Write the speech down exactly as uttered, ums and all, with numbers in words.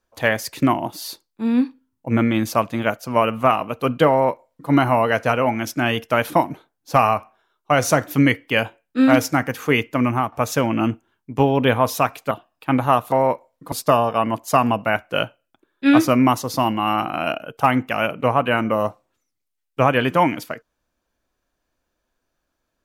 T's knas. Mm. Om jag minns allting rätt så var det varvet. Och då kom jag ihåg att jag hade ångest när jag gick därifrån. Så här, har jag sagt för mycket? Mm. Har jag snackat skit om den här personen? Borde jag ha sagt det? Kan det här få störa något samarbete? Mm. Alltså en massa sådana uh, tankar. Då hade jag ändå då hade jag lite ångest faktiskt.